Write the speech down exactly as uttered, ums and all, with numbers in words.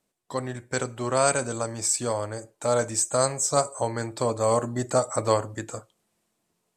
Con il perdurare della missione tale distanza aumentò da orbita ad orbita.